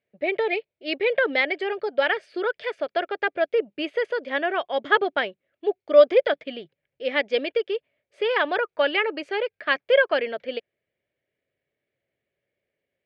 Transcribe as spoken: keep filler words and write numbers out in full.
ଇଭେଣ୍ଟରେ ଇଭେଣ୍ଟ ମ୍ୟାନେଜରଙ୍କ ଦ୍ୱାରା ସୁରକ୍ଷା ସତର୍କତା ପ୍ରତି ବିଶେଷ ଧ୍ୟାନର ଅଭାବ ପାଇଁ ମୁଁ କ୍ରୋଧିତ ଥିଲି, ଏହା ଯେମିତିକି ସେ ଆମର କଲ୍ୟାଣ ବିଷୟରେ ଖାତିର କରିନଥିଲେ।